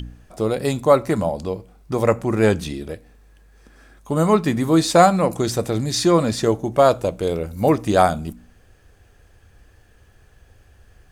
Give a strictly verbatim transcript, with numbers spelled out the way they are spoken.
e in qualche modo dovrà pur reagire. Come molti di voi sanno, questa trasmissione si è occupata per molti anni